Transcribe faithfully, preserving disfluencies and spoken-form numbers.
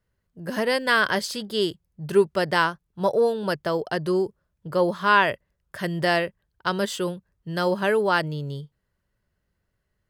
ꯘꯔꯥꯅꯥ ꯑꯁꯤꯒꯤ ꯙ꯭ꯔꯨꯄꯗ ꯃꯑꯣꯡ ꯃꯇꯧ ꯑꯗꯨ ꯒꯧꯍꯥꯔ, ꯈꯟꯗꯔ ꯑꯃꯁꯨꯡ ꯅꯧꯍꯔꯋꯥꯅꯤꯅꯤ꯫